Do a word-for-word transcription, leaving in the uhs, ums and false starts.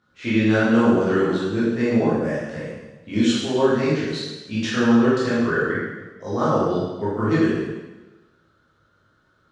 She did not know whether it was a good thing or a bad thing, useful or dangerous, eternal or temporary, allowable or prohibited.